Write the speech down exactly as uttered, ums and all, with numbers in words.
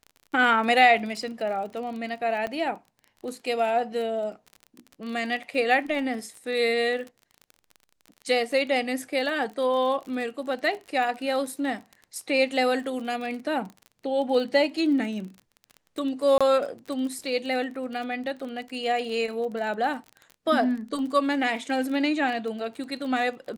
हाँ, मेरा एडमिशन कराओ तो मम्मी ने करा दिया। उसके बाद अ, मैंने खेला टेनिस। फिर जैसे ही टेनिस खेला तो मेरे को पता है क्या किया उसने। स्टेट लेवल टूर्नामेंट था, तो वो बोलता है कि नहीं, तुमको तुम स्टेट लेवल टूर्नामेंट है, तुमने किया ये वो ब्ला ब्ला, पर हम्म। तुमको मैं नेशनल्स में नहीं जाने दूंगा क्योंकि तुम्हारे